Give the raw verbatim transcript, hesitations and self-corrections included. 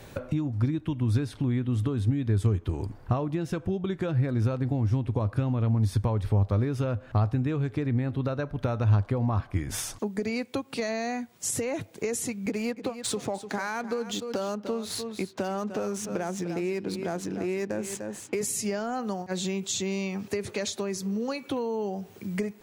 e o Grito dos Excluídos dois mil e dezoito. A audiência pública, realizada em conjunto com a Câmara Municipal de Fortaleza, atendeu o requerimento da deputada Raquel Marques. O grito quer ser esse grito, grito sufocado, sufocado de tantos, de tantos e tantas brasileiros, brasileiras. Esse ano a gente teve questões muito gritantes